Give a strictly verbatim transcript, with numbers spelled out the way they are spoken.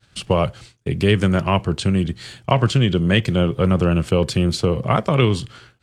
spot. It gave them that opportunity opportunity to make an, another N F L team. So I thought it was